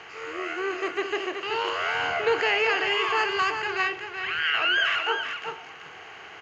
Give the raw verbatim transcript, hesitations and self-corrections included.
लुकाई अड़े सर लग बैठ